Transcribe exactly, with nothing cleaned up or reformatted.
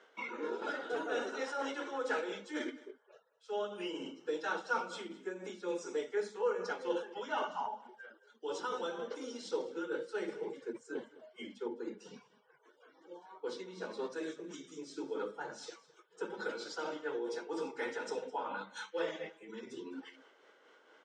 但是上帝就跟我讲了一句，说你等一下上去跟弟兄姊妹跟所有人讲说不要跑，我唱完第一首歌的最后一个字，雨就会停。我心里想说，这一定是我的幻想，这不可能是上帝要我讲，我怎么敢讲这种话呢？万一雨没停呢？